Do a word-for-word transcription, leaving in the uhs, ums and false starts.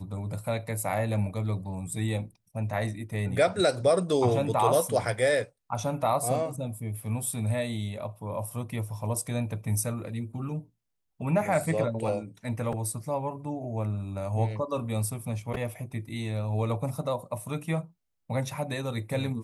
ودخلك كاس عالم وجاب لك برونزيه، فانت عايز ايه تاني؟ جاب لك برضو عشان بطولات تعصب وحاجات. عشان تعصب اه مثلا في في نص نهائي أف- افريقيا، فخلاص كده انت بتنسى له القديم كله. ومن ناحيه على فكره، بالظبط. هو اه ال... انت لو بصيت لها برضه، هو ال... هو مم. القدر بينصفنا شويه في حته ايه. هو لو كان خد أف- افريقيا ما كانش حد يقدر مم. يتكلم